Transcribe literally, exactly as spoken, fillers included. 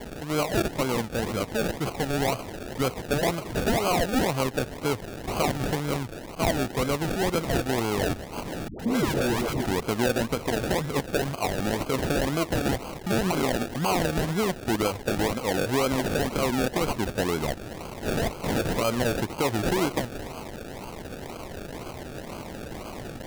ja uhkajenteisiä keskusteluja, jotka on varaohjeltettu Samsungin alustojavuuden avulla. Tuoteviedontekoon on avoimuustelkoon mukana monia maailman huippudehtävien alueen käymiä keskusteluja. Vastaanottaen nousi käsi siitä,